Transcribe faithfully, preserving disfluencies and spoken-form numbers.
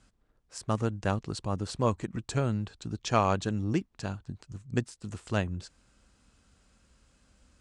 Smothered doubtless by the smoke, it returned to the charge and leaped out into the midst of the flames.